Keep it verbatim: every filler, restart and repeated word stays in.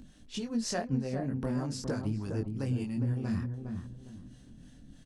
She was sitting there in a brown study with it laying in her lap.